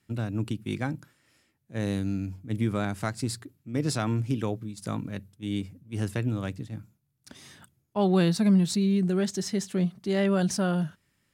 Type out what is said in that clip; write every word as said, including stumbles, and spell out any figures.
der nu gik vi i gang. Øhm, men vi var faktisk med det samme helt overbevist om, at vi, vi havde fat i noget rigtigt her. Og øh, så kan man jo sige, the rest is history. Det er jo altså